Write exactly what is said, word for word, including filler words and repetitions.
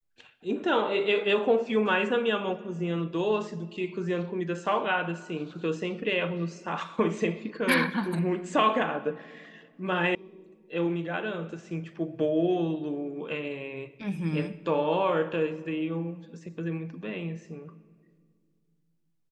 Então, eu, eu confio mais na minha mão cozinhando doce do que cozinhando comida salgada, assim, porque eu sempre erro no sal e sempre fica, tipo, muito salgada. Mas eu me garanto, assim, tipo, bolo, é, é Uhum. torta, isso daí eu, eu sei fazer muito bem, assim.